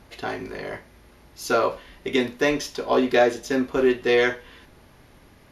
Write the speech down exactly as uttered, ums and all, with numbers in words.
time there. So again, thanks to all you guys that's inputted there.